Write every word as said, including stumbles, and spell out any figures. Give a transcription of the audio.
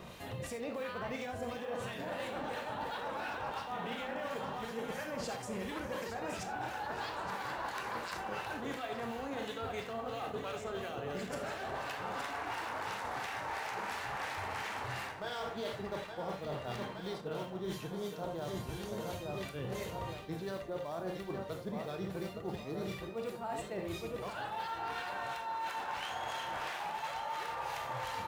इसे नहीं कोई पता नहीं क्या समझ रहे पहले शख्स पहले भाई ने मुंह इंज तो किया हाथ परसल जा रहे मैं आपकी एक्टिंग का बहुत बड़ा फैन हूं प्लीज करो मुझे यकीन था कि आप यकीन था कि आप देखिए आप जब आ रहे थे वो लग्जरी गाड़ी खड़ी थी वो मेरी नहीं खड़ी वो जो खास है वो जो